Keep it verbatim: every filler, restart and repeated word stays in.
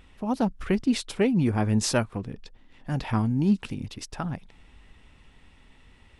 What a pretty string you have encircled it, and how neatly it is tied."